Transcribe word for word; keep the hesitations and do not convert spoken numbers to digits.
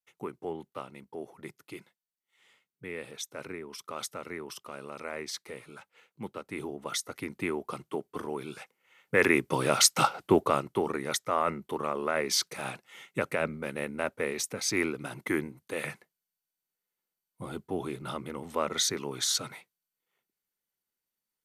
kuin pultaanin puhditkin. Miehestä riuskaasta riuskailla räiskeillä, mutta tihuvastakin tiukan tupruille. Meripojasta tukan turjasta anturan läiskään ja kämmenen näpeistä silmän kynteen. Voi puhinaa minun varsiluissani.